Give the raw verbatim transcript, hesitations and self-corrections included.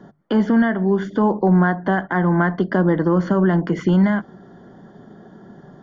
Es un arbusto o mata aromática verdosa o blanquecina.